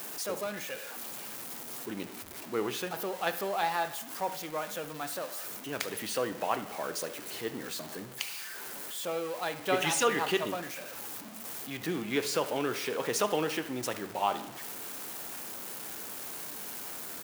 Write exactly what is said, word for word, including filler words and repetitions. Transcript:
self-ownership. What do you mean? Wait, what'd you say? I thought I thought I had property rights over myself. Yeah, but if you sell your body parts, like your kidney or something. So I don't if you sell your have kidney, self-ownership. You do. You have self-ownership. Okay, self-ownership means like your body.